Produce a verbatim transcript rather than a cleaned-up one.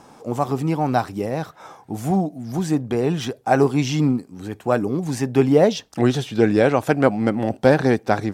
On va revenir en arrière. Vous, vous êtes belge. À l'origine, vous êtes wallon. Vous êtes de Liège ? Oui, je suis de Liège. En fait, mon père est arrivé